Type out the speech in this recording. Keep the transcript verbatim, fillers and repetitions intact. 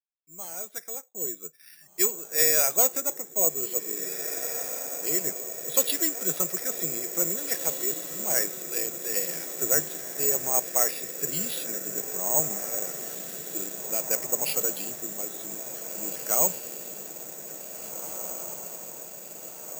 Mas aquela coisa. Eu, é, agora até dá pra falar do, já do dele. Eu só tive a impressão, porque assim, pra mim na minha cabeça, mais, é, é, apesar de ter uma parte triste, né, do The Prom, né, dá até pra dar uma choradinha por mais assim, musical.